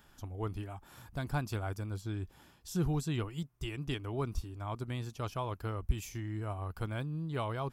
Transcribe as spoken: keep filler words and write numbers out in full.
什么问题啦，但看起来真的是似乎是有一点点的问题，然后这边是叫肖尔克必须啊、呃，可能有要